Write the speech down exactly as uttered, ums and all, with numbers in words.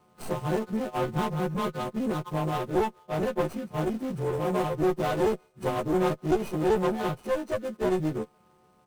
સહાયકને અડધા ભાગમાં કાપી નાખવામાં આવ્યો અને પછી ફરીથી જોડવામાં આવ્યો ત્યારે જાદુના તે શોએ મને આશ્ચર્યચકિત કરી દીધો.